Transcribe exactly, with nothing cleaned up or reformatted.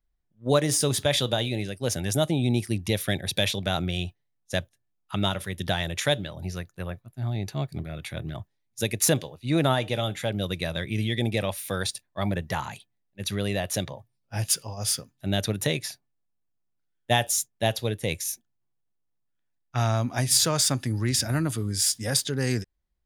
what is so special about you? And he's like, listen, there's nothing uniquely different or special about me, except I'm not afraid to die on a treadmill. And he's like, they're like, what the hell are you talking about, a treadmill? He's like, it's simple. If you and I get on a treadmill together, either you're going to get off first or I'm going to die. It's really that simple. That's awesome. And that's what it takes. That's, that's what it takes. Um, I saw something recent. I don't know if it was yesterday.